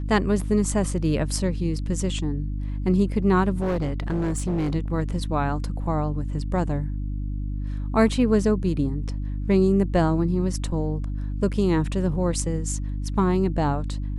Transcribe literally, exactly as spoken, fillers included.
That was the necessity of Sir Hugh's position, and he could not avoid it unless he made it worth his while to quarrel with his brother. Archie was obedient, ringing the bell when he was told, looking after the horses, spying about,